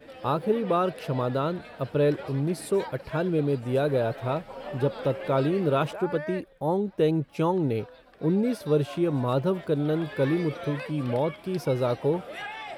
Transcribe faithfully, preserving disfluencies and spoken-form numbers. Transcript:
आखिरी बार क्षमादान अप्रैल उन्नीस सौ अट्ठानवे में दिया गया था जब तत्कालीन राष्ट्रपति ओंग तेंग च्योंग ने उन्नीस वर्षीय माधव कन्नन कलीमुथु की मौत की सजा को